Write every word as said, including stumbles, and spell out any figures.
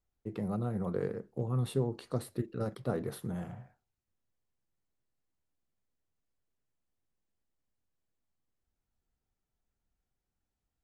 経験がないので、お話を聞かせていただきたいですね。